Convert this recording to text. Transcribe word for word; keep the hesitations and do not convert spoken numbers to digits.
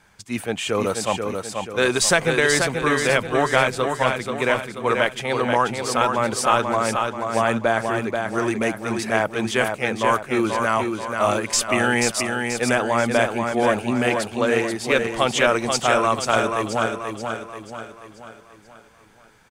Defense showed us something. Showed us something. The, the secondary's the improved. They have more guys up front that can get after the quarterback. Chandler Martin's sideline to sideline linebacker that can really make things happen. Jeff Kantnark, who is now uh, experienced in that linebacking core, and he makes plays. He had the punch out against Tyler outside that they wanted.